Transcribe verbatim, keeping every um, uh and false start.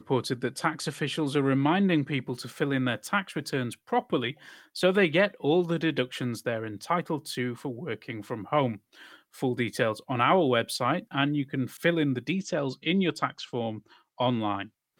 reported that tax officials are reminding people to fill in their tax returns properly so they get all the deductions they're entitled to for working from home. Full details on our website, and you can fill in the details in your tax form online.